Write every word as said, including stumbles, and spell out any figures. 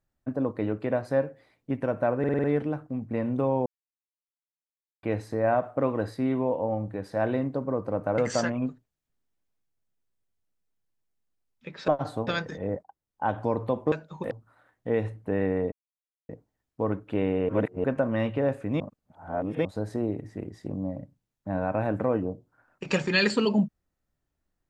lo que yo quiera hacer y tratar de irlas cumpliendo, que sea progresivo o aunque sea lento, pero tratar de Exacto, también paso exactamente. eh, a corto plazo, este, porque, porque también hay que definir. Ajá, no sé si, si, si me, me agarras el rollo. Es que al final eso es lo